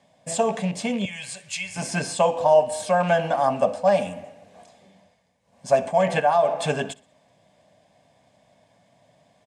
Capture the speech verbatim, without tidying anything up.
So continues Jesus' so-called Sermon on the Plain. As I pointed out to the